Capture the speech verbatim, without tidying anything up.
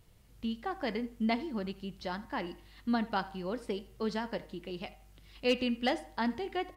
टीकाकरण नहीं होने की जानकारी मनपा की ओर से उजागर की गई है। अठारह प्लस अंतर्गत